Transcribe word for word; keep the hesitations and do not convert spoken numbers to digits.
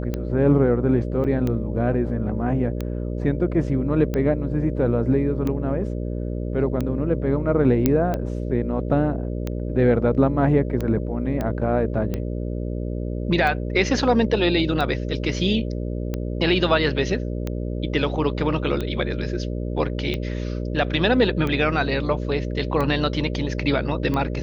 que sucede alrededor de la historia, en los lugares, en la magia. Siento que si uno le pega, no sé si te lo has leído solo una vez, pero cuando uno le pega una releída, se nota de verdad la magia que se le pone a cada detalle. Mira, ese solamente lo he leído una vez. El que sí he leído varias veces, y te lo juro, qué bueno que lo leí varias veces, porque la primera me, me obligaron a leerlo fue este, El coronel no tiene quien le escriba, ¿no? De Márquez.